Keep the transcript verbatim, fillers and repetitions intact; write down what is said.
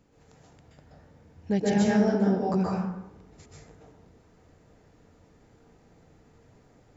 начало на окко